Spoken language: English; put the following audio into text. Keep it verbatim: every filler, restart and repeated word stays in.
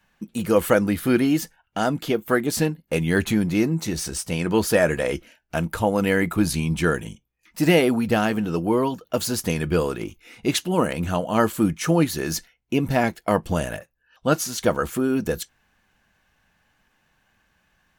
Eco-friendly foodies, I'm Kip Ferguson, and you're tuned in to Sustainable Saturday on Culinary Cuisine Journey. Today, we dive into the world of sustainability, exploring how our food choices impact our planet. Let's discover food that's